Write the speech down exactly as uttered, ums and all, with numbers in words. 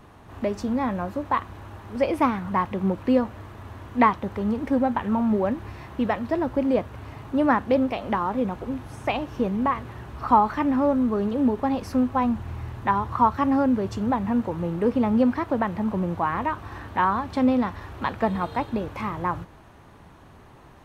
Đấy chính là nó giúp bạn dễ dàng đạt được mục tiêu, đạt được cái những thứ mà bạn mong muốn, vì bạn rất là quyết liệt. Nhưng mà bên cạnh đó thì nó cũng sẽ khiến bạn khó khăn hơn với những mối quan hệ xung quanh. Đó, khó khăn hơn với chính bản thân của mình, đôi khi là nghiêm khắc với bản thân của mình quá đó. Đó, cho nên là bạn cần học cách để thả lỏng.